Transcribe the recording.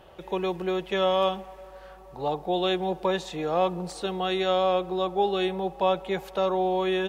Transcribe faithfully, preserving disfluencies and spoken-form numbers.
Люблю Тя, глагола ему паси, агнце моя, глагола ему паки второе,